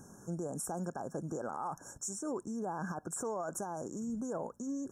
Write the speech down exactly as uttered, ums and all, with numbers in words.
零点三个百分点了啊，指数依然还不错，在一六一